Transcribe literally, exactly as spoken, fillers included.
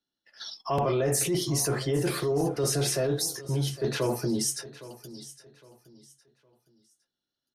Aber letztlich ist doch jeder froh, dass er selbst nicht betroffen ist.